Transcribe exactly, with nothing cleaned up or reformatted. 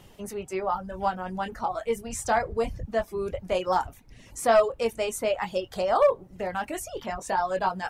things we do on the one-on-one call is we start with the food they love. So if they say, I hate kale, they're not going to see kale salad on that